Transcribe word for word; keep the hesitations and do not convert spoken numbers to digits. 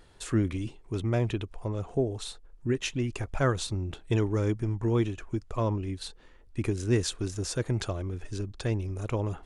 Srugi was mounted upon a horse richly caparisoned in a robe embroidered with palm leaves, because this was the second time of his obtaining that honour.